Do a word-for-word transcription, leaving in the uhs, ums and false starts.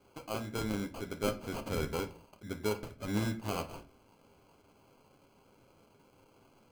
Unbeknownst to the Doctor's Toga, the Doctor grew past.